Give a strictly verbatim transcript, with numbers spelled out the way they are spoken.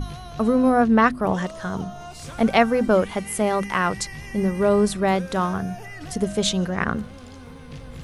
A rumor of mackerel had come, and every boat had sailed out in the rose-red dawn to the fishing ground.